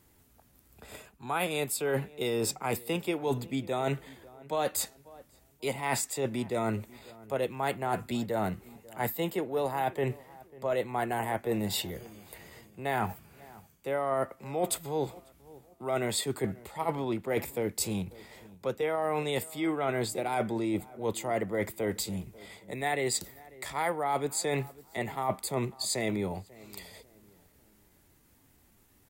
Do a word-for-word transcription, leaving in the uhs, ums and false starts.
My answer is I think it will be done, but it has to be done, but it might not be done. I think it will happen, but it might not happen this year. Now, there are multiple runners who could probably break thirteen, but there are only a few runners that I believe will try to break thirteen, and that is Kai Robinson and Hampton Samuel.